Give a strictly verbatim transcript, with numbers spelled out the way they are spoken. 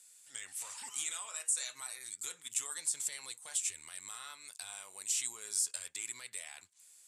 name from? You know, that's uh, my good Jorgensen family question. My mom, uh, when she was uh, dating my dad,